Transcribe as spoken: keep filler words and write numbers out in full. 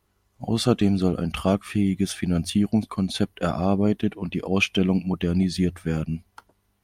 Außerdem soll ein tragfähiges Finanzierungskonzept erarbeitet und die Ausstellung modernisiert werden.